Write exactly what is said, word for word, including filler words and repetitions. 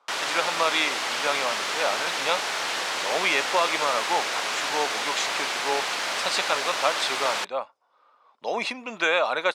돼지를 한 마리 입양해 왔는데 아내는 그냥 너무 예뻐하기만 하고 밥 주고 목욕시켜주고 산책하는 건 다 제가 합니다. 너무 힘든데 아내가